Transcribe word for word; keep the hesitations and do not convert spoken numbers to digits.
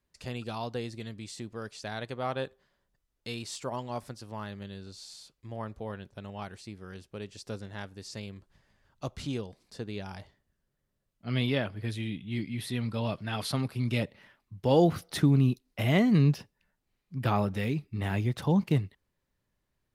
Kenny Golladay is going to be super ecstatic about it. A strong offensive lineman is more important than a wide receiver is, but it just doesn't have the same appeal to the eye. I mean, yeah, because you you you see him go up. Now, if someone can get both Thuney and Golladay, now you're talking.